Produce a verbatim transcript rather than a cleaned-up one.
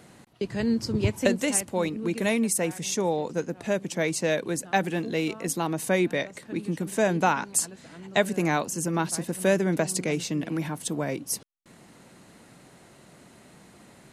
At this point, we can only say for sure that the perpetrator was evidently Islamophobic. We can confirm that. Everything else is a matter for further investigation, and we have to wait.